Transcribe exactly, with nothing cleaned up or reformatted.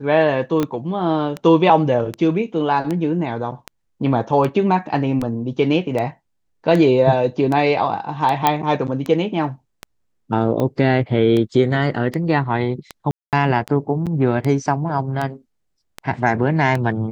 Thực ra là tôi cũng ờ, tôi với ông đều chưa biết tương lai nó như thế nào đâu. Nhưng mà thôi, trước mắt anh em mình đi chơi net đi đã. Có gì ờ, chiều nay ờ, hai hai hai tụi mình đi chơi net nhau. Ờ ok, thì chiều nay ở tính ra hồi hôm qua là tôi cũng vừa thi xong á ông, nên ha- vài bữa nay mình